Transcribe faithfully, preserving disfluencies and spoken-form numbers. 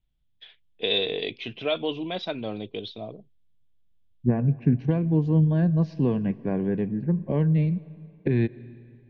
Ee, kültürel bozulmaya sen de örnek verirsin abi. Yani kültürel bozulmaya nasıl örnekler verebilirim? Örneğin